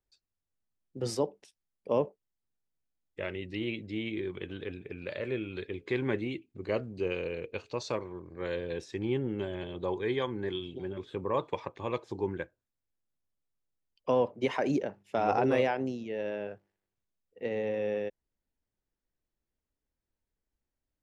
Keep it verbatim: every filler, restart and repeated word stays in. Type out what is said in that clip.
بالظبط. اه. يعني دي دي ال- ال- اللي قال ال- الكلمة دي بجد آه، اختصر آه، سنين آه، ضوئية من ال- من الخبرات وحطها لك في جملة. اه دي حقيقة. اللي فأنا هو يعني آه، آه،